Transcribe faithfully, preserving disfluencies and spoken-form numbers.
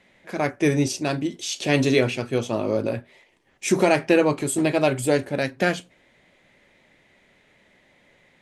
Karakterin içinden bir işkence yaşatıyor sana böyle. Şu karaktere bakıyorsun, ne kadar güzel karakter.